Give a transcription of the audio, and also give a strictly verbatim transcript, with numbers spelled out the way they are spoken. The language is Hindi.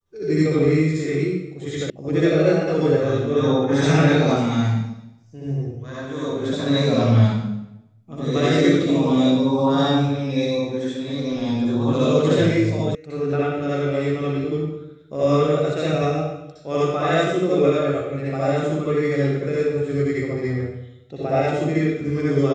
रिकवरी से ही कोशिश कर, मुझे लगा तो हो जाएगा, तो ऑपरेशन नहीं करना है, मैं जो ऑपरेशन नहीं करना है, अब भाई ठीक होना है, तो होना नहीं, ऑपरेशन नहीं करना है, जो बहुत ऑपरेशन ही थोड़ा ध्यान रखना है ना, बिल्कुल। और अच्छा था, और पाया सूट को बोला डॉक्टर ने, पाया सूट पर भी हेल्प करे मुझे रिकवरी में, तो पाया सूट भी